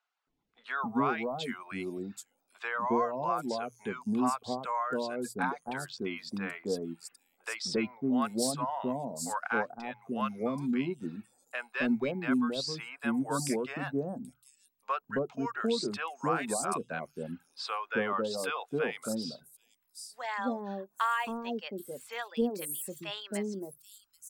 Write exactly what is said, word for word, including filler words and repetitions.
You're, You're right, right, Julie. Julie. There, there are lots, lots of new pop stars and, and actors, actors these days. days. They sing they one, one song, song or act, or act in one movie, movie and then and we, never we never see them work, work again. again. But, but reporters, reporters still write about, about them, so they, so are, they still are still famous. famous. Well, I think it's silly to be famous